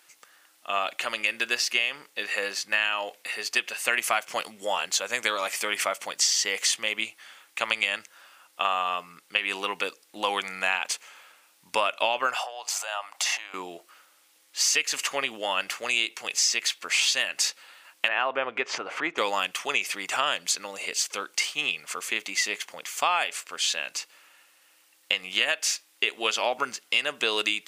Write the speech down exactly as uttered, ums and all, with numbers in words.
uh, coming into this game. It has now has dipped to thirty-five point one, so I think they were like thirty-five point six maybe coming in, um, maybe a little bit lower than that. But Auburn holds them to six of twenty-one, twenty-eight point six percent. And Alabama gets to the free throw line twenty-three times and only hits thirteen for fifty-six point five percent. And yet, it was Auburn's inability